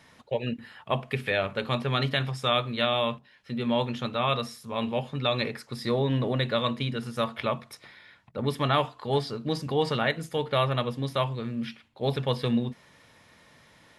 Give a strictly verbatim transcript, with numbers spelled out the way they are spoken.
Kommen abgefährt. Da konnte man nicht einfach sagen, ja, sind wir morgen schon da? Das waren wochenlange Exkursionen ohne Garantie, dass es auch klappt. Da muss man auch groß, muss ein großer Leidensdruck da sein, aber es muss auch eine große Portion Mut